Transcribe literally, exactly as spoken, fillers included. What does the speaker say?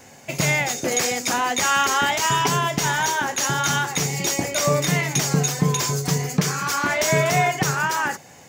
कैसे सजाया जाता है तुम्हें